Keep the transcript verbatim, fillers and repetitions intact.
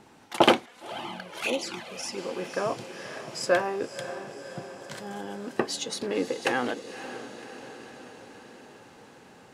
Okay, so you can see what we've got. So um, let's just move it down a